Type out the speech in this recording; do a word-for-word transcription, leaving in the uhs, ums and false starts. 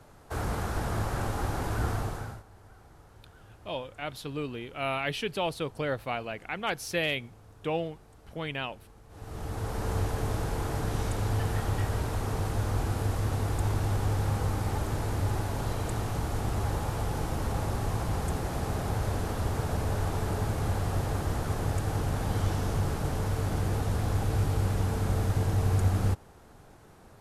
Oh, absolutely. Uh, I should also clarify, like, I'm not saying don't point out.